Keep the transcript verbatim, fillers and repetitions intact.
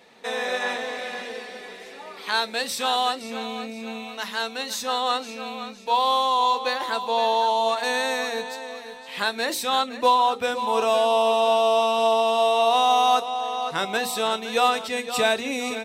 همشان همشان باب حوائج، همشان باب مراد، همشان یا که کریم